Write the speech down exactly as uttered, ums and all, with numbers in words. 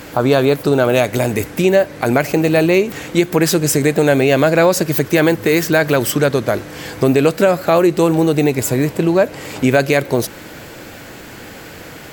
había abierto de una manera clandestina, al margen de la ley, y es por eso que se decreta una medida más gravosa, que efectivamente es la clausura total, donde los trabajadores y todo el mundo tiene que salir de este lugar y va a quedar con...